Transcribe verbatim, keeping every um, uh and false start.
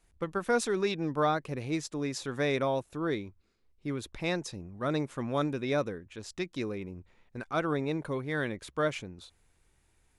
But Professor Liedenbrock had hastily surveyed all three. He was panting, running from one to the other, gesticulating, and uttering incoherent expressions.